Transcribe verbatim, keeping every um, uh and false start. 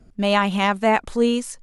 May I have that, please?